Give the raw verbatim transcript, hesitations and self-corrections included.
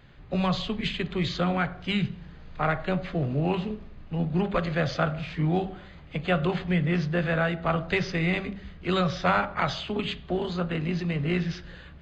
uma substituição aqui para Campo Formoso, no grupo adversário do senhor, em que Adolfo Menezes deverá ir para o T C M e lançar a sua esposa, Denise Menezes,